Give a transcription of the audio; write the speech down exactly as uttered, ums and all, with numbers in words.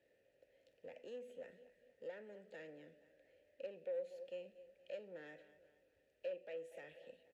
La isla, la montaña, el bosque, el mar, el paisaje.